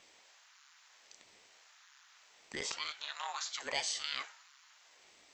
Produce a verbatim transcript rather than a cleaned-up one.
Последние новости в России.